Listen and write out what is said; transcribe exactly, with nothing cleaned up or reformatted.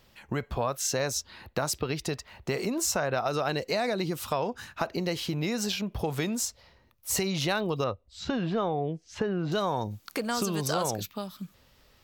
Report says. Das berichtet der Insider. Also eine ärgerliche Frau hat in der chinesischen Provinz Zhejiang oder Zhejiang, Zhejiang. Genauso wird es ausgesprochen.